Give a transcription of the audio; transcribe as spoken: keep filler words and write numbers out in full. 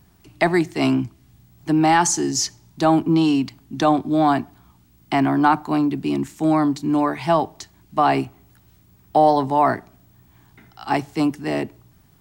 everything the masses don't need, don't want, and are not going to be informed nor helped by all of art. I think that